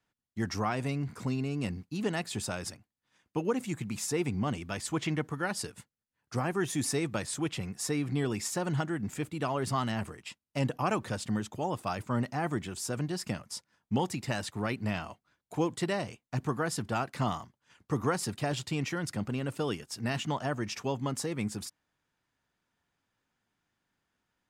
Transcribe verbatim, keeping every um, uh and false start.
You're driving, cleaning, and even exercising. But what if you could be saving money by switching to Progressive? Drivers who save by switching save nearly seven hundred fifty dollars on average. And auto customers qualify for an average of seven discounts. Multitask right now. Quote today at Progressive dot com. Progressive Casualty Insurance Company and Affiliates. National average twelve-month savings of